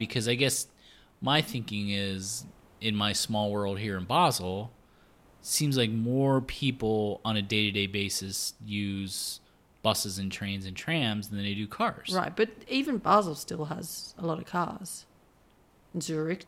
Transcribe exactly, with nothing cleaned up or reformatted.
Because I guess my thinking is, in my small world here in Basel, seems like more people on a day-to-day basis use buses and trains and trams than they do cars. Right, but even Basel still has a lot of cars. Zurich